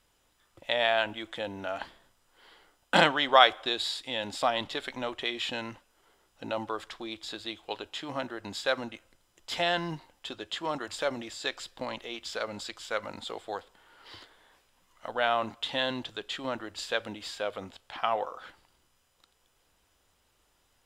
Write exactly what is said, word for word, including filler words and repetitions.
and you can uh, rewrite this in scientific notation. The number of tweets is equal to two hundred seventy, ten to the two hundred seventy-six point eight seven six seven and so forth, around ten to the two hundred seventy-seventh power.